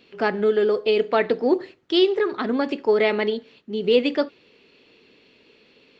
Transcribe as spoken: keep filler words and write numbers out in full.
కర్నూలులో ఏర్పాటుకు కేంద్రం అనుమతి కోరామని నివేదిక